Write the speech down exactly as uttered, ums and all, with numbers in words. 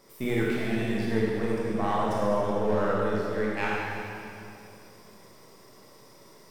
theater canon is very politically volatile or is very active.